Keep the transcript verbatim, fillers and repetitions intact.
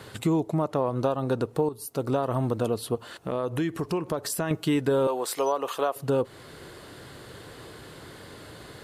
کې حکومت او همدارنګه د پوز تګلار هم بدل شو. دوی په ټول پاکستان کې د وسلوالو خلاف د